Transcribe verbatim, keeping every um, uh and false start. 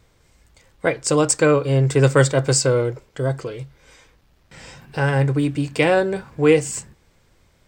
Right, so let's go into the first episode directly. And we began with